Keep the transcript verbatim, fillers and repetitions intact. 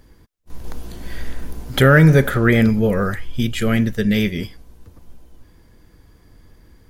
During the Korean War he joined the Navy.